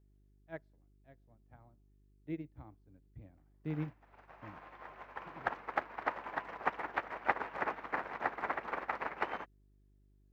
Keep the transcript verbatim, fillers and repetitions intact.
Excellent, excellent talent. Dee Dee Thompson at the piano. Dee Dee.